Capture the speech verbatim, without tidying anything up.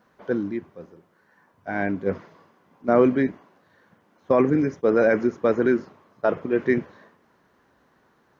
the leaf puzzle. And uh, now we'll be solving this puzzle, as this puzzle is circulating